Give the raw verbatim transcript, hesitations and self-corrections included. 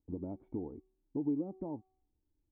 The backstory. But we left off